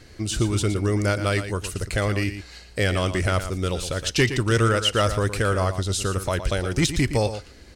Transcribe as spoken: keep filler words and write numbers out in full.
who was in the room that night, works for the county and on behalf of the Middlesex. Jake DeRitter at Strathroy Caradoc is a certified planner. These people